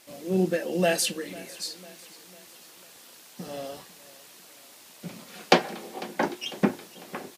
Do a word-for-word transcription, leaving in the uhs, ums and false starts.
a little bit less radius. Uh,